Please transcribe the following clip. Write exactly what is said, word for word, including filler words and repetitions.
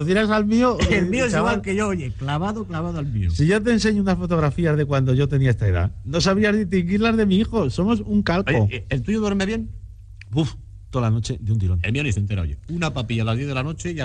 dirás al mío. El mío es igual que yo, oye, clavado, clavado al mío. Si yo te enseño unas fotografías de cuando yo tenía esta edad, no sabrías distinguirlas de mi hijo. Somos un calco. Oye, ¿el tuyo duerme bien? Uf, toda la noche de un tirón. El mío ni se entera, oye. Una papilla a las diez de la noche y